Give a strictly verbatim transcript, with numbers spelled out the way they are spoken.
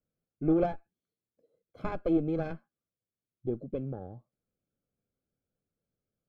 รู้แล้วถ้าตีมนี้นะเดี๋ยวกูเป็นหมอ